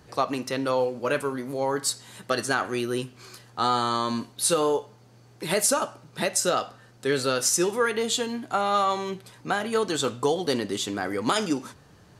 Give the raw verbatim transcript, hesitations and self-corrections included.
Club Nintendo, whatever rewards, but it's not really. Um, so, heads up, heads up. There's a silver edition um, Mario, there's a golden edition Mario. Mind you,